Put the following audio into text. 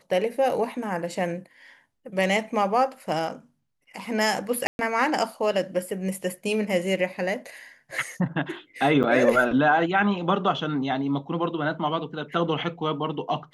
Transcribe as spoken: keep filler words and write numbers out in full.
مختلفة، واحنا علشان بنات مع بعض، ف احنا بص احنا معانا اخ ولد بس بنستثنيه من هذه الرحلات. ايوه ايوه، لا يعني برضو عشان يعني ما تكونوا برضو بنات مع بعض وكده، بتاخدوا راحتكم برضو اكتر